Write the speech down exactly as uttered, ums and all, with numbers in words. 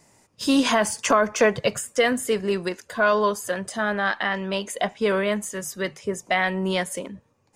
He has toured extensively with Carlos Santana and makes appearances with his band Niacin.